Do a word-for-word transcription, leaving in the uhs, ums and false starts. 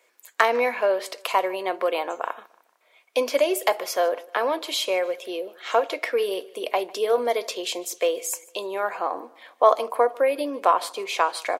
I'm your host, Katerina Boranova. In today's episode, I want to share with you how to create the ideal meditation space in your home while incorporating Vastu Shastra